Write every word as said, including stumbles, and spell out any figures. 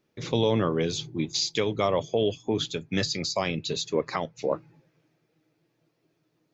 rightful owner is, we've still got a whole host of missing scientists to account for.